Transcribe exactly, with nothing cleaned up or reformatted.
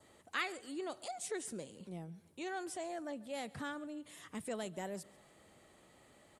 I, you know, interests me. Yeah. You know what I'm saying? Like, yeah, comedy, I feel like that is